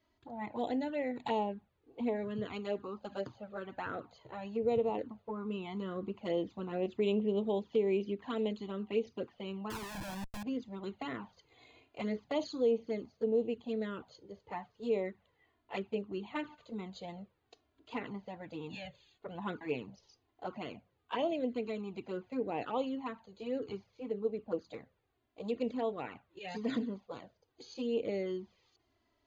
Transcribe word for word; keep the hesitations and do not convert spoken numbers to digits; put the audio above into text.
All right. Well, another uh, heroine that I know both of us have read about. Uh, you read about it before me, I know, because when I was reading through the whole series, you commented on Facebook saying, wow, the movie's really fast. And especially since the movie came out this past year, I think we have to mention Katniss Everdeen yes. from the Hunger Games. Okay. I don't even think I need to go through why. All you have to do is see the movie poster. And you can tell why yeah. she's on this list. She is